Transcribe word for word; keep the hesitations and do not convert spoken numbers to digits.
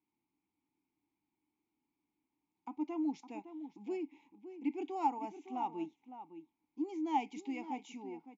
А потому что, а потому что вы, вы репертуар у вас слабый, слабый и не знаете, что, не я, знаете, хочу. что я хочу.